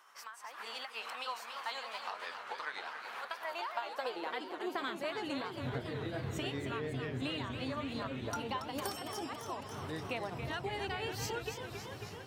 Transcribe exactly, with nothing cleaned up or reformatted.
Más ahí. Amigos, ayúdenme. A ver, otra lila. ¿Otra lila? Vale, otra lila. Tú usa más, ¿eh? Lila. ¿Sí? Sí, sí. Lila. Y yo lila. Me encanta. Y esto es un beso. Qué bueno. ¿Ya puede ir ahí?